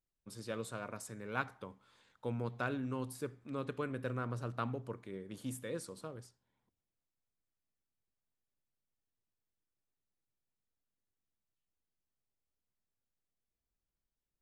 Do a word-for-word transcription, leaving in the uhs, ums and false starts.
entonces ya los agarras en el acto. Como tal, no se, no te pueden meter nada más al tambo porque dijiste eso, ¿sabes?